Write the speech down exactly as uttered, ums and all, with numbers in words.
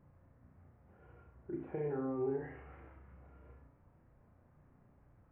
retainer on there.